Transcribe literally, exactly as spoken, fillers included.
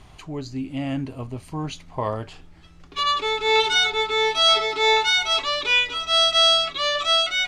towards the end of the first part.